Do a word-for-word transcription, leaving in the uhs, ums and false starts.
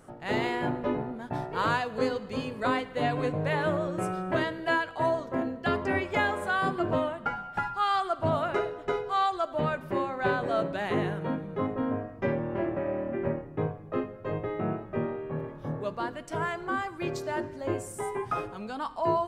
am. I will be right there with bells when that old conductor yells, all aboard, all aboard, all aboard for Alabama. Well, by the time I reach that place, I'm gonna